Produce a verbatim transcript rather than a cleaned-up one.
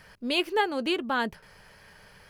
মেঘনা নদীর বাঁধ